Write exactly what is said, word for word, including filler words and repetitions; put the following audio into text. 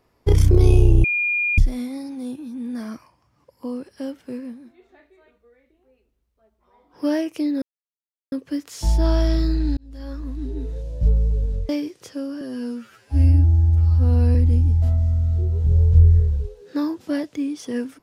with me, standing now or ever, waking up at sundown, late to every party. Nobody's ever